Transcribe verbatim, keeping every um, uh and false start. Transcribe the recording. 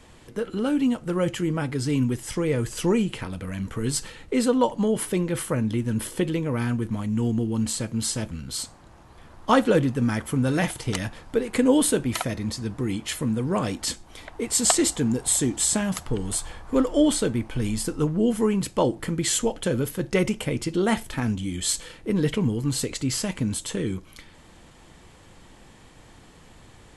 that loading up the rotary magazine with three oh three caliber Emperors is a lot more finger friendly than fiddling around with my normal one seventy-sevens. I've loaded the mag from the left here, but it can also be fed into the breech from the right. It's a system that suits southpaws, who will also be pleased that the Wolverine's bolt can be swapped over for dedicated left-hand use in little more than sixty seconds too.